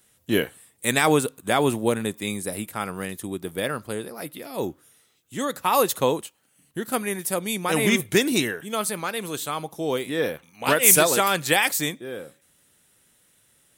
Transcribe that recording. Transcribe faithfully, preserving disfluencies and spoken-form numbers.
Yeah. And that was that was one of the things that he kind of ran into with the veteran players. They're like, yo, you're a college coach. You're coming in to tell me my and name. And we've been here. You know what I'm saying? My name is LaShawn McCoy. Yeah. My Brett name Selleck. is Sean Jackson. Yeah.